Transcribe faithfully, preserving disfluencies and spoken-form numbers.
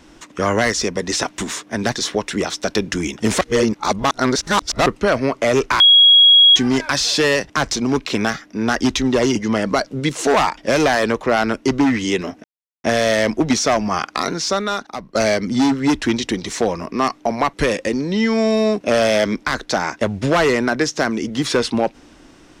your rights here, but disapprove, and that is what we have started doing. In fact, we are in about understand that prepare home L I. To me, I share at no kina na itum dia ye adwuma but before L I no kra no ebewie no um ubisa ma ansana um ye twenty twenty-four no na omape a new um actor a boy and at this time it gives us more